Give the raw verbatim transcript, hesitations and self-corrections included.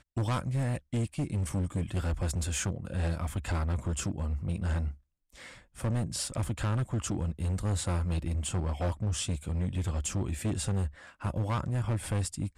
Oranje er ikke en fuldgyldig repræsentation af afrikanerkulturen, mener han. For mens afrikanerkulturen ændrede sig med et indtog af rockmusik og ny litteratur i firserne, har Oranje holdt fast i